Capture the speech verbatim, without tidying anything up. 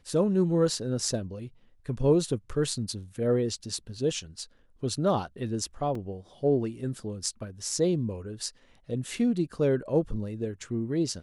So numerous an assembly, composed of persons of various dispositions, was not, it is probable, wholly influenced by the same motives, and few declared openly their true reason.